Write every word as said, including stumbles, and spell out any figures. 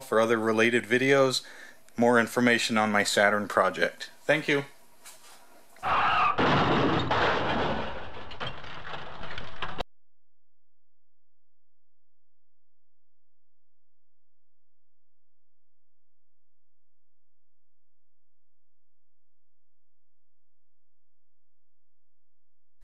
for other related videos, more information on my Saturn project. Thank you.